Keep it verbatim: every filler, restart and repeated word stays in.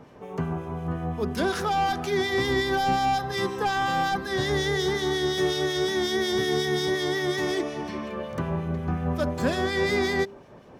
עודך כי עניתני ותהי